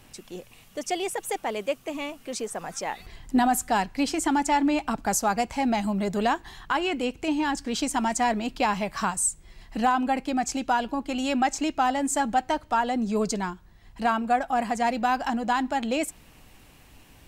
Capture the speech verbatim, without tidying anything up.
चुकी है। तो चलिए सबसे पहले देखते हैं कृषि समाचार। नमस्कार, कृषि समाचार में आपका स्वागत है। मैं हूं मृदुला। आइए देखते हैं आज कृषि समाचार में क्या है खास। रामगढ़ के मछली पालकों के लिए मछली पालन सह बतख पालन योजना। रामगढ़ और हजारीबाग अनुदान पर ले